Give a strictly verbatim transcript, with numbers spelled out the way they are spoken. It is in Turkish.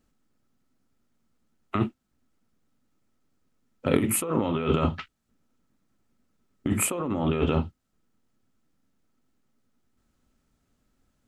Hı? E, üç soru mu oluyordu? Üç soru mu oluyordu?